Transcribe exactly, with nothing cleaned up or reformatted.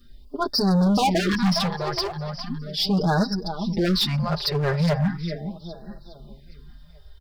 What an amazing instrument, she asked, blushing up to her hair.